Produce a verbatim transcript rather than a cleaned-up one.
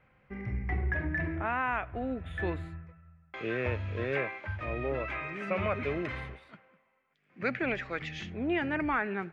А, уксус. Э, э, алло, сама ты уксус. Выплюнуть хочешь? Не, нормально.